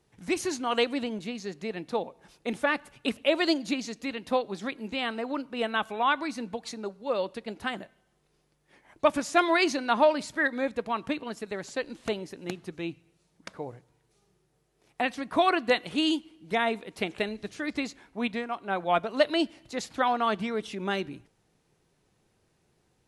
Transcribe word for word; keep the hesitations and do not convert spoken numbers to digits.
This is not everything Jesus did and taught. In fact, if everything Jesus did and taught was written down, there wouldn't be enough libraries and books in the world to contain it. But for some reason, the Holy Spirit moved upon people and said there are certain things that need to be recorded. And it's recorded that he gave a tenth. And the truth is, we do not know why. But let me just throw an idea at you maybe.